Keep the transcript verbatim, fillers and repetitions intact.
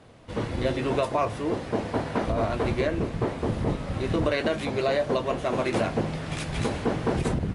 yang diduga palsu uh, antigen itu beredar di wilayah Pelabuhan Samarinda.